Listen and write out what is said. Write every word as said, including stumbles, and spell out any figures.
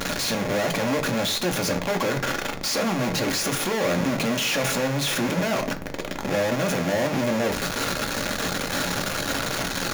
Sindrak, and looking as stiff as a poker, suddenly takes the floor and begins shuffling his feet about, while another man, even more